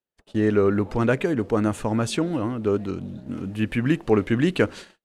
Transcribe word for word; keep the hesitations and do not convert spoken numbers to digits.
qui est le, le point d'accueil, le point d'information hein, de, de, du public pour le public.